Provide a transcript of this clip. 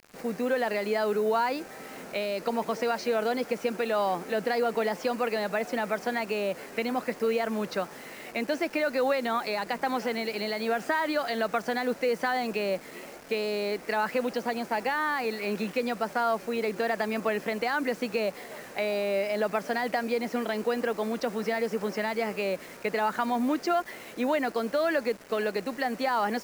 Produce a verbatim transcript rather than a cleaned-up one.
futuro, la realidad de Uruguay, eh, como José Valle Ordóñez, que siempre lo, lo traigo a colación porque me parece una persona que tenemos que estudiar mucho. Entonces creo que, bueno, eh, acá estamos en el, en el aniversario. En lo personal, ustedes saben que, que trabajé muchos años acá. El, el quinquenio pasado fui directora también por el Frente Amplio, así que eh, en lo personal también es un reencuentro con muchos funcionarios y funcionarias que, que trabajamos mucho. Y bueno, con todo lo que, con lo que tú planteabas, ¿no?